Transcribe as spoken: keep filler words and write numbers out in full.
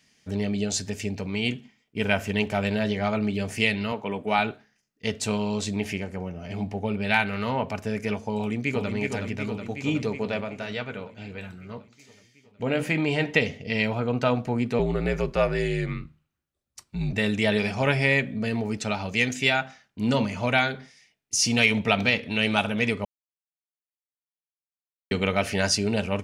tenía un millón setecientos mil y reacciones en cadena llegaba al un millón cien mil, ¿no? Con lo cual, esto significa que, bueno, es un poco el verano, ¿no? Aparte de que los Juegos Olímpicos también están quitando un poquito cuota de pantalla, pero es el verano, ¿no? Bueno, en fin, mi gente, eh, os he contado un poquito una anécdota de, del diario de Jorge. Hemos visto las audiencias, no mejoran. Si no hay un plan B, no hay más remedio que... Yo creo que al final ha sido un error